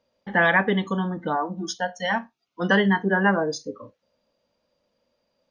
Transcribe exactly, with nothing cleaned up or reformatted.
eta garapen ekonomikoa ongi sustatzea ondare naturala babesteko.